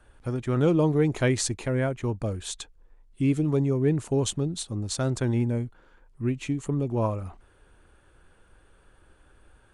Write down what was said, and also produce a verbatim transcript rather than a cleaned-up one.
so that you are no longer in case to carry out your boast, even when your reinforcements on the Santo Nino reach you from La Guardia.